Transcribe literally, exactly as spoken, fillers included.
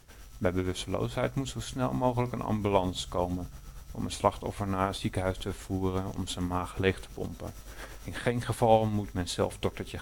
Bij bewusteloosheid moet zo snel mogelijk een ambulance komen om een slachtoffer naar het ziekenhuis te voeren om zijn maag leeg te pompen. In geen geval moet men zelf doktertje